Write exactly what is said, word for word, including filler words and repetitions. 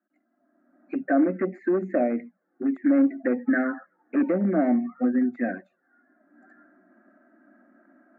He committed suicide, which meant that now Edelman was in charge.